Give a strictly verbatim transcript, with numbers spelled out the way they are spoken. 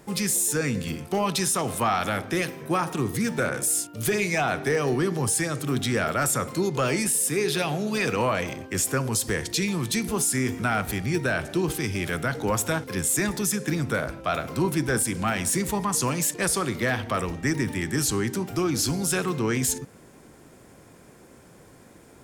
de sangue pode salvar até quatro vidas. Venha até o Hemocentro de Araçatuba e seja um herói. Estamos pertinho de você, na Avenida Arthur Ferreira da Costa, trezentos e trinta. Para dúvidas e mais informações, é só ligar para o D D D dezoito, dois um zero dois